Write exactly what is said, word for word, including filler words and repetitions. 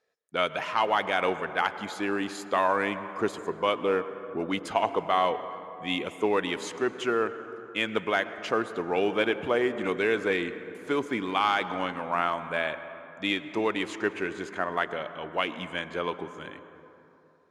the, the How I Got Over docuseries starring Christopher Butler, where we talk about the authority of Scripture in the Black church, the role that it played. You know, there's a filthy lie going around that the authority of Scripture is just kind of like a, a white evangelical thing.